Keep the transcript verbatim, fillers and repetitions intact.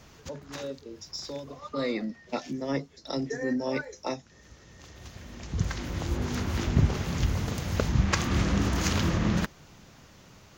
Observers saw the flame that night and the night after.